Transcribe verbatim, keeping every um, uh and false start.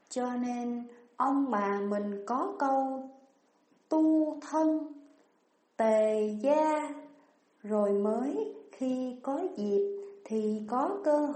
Cho nên ông bà mình có câu tu thân, tề gia, rồi mới khi có dịp thì có cơ